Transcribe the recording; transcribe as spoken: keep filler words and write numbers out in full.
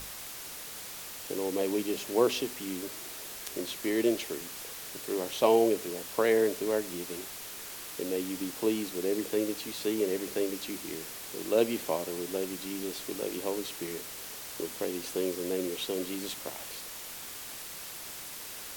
And Lord, may we just worship you in spirit and truth, and through our song and through our prayer and through our giving. And may you be pleased with everything that you see and everything that you hear. We love you, Father. We love you, Jesus. We love you, Holy Spirit. We pray these things in the name of your Son, Jesus Christ.